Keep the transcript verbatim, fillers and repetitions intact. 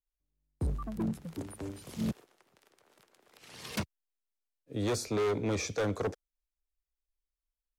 Если мы считаем коррупцию